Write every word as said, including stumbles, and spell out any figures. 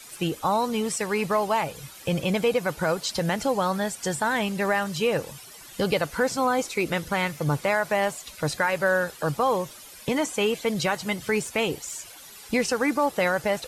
It's the all-new Cerebral Way, an innovative approach to mental wellness designed around you. You'll get a personalized treatment plan from a therapist, prescriber, or both in a safe and judgment-free space. Your Cerebral therapist